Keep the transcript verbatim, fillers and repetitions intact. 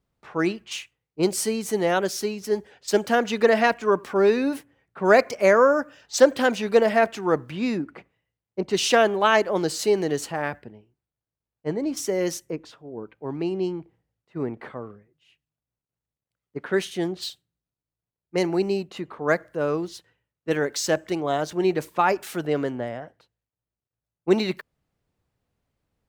preach in season, out of season. Sometimes you're going to have to reprove, correct error. Sometimes you're going to have to rebuke and to shine light on the sin that is happening. And then he says exhort, or meaning to encourage. The Christians, man, we need to correct those that are accepting lies. We need to fight for them in that. We need to